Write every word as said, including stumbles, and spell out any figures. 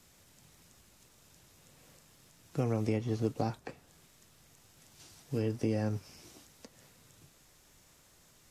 Going around the edges of the black with the um,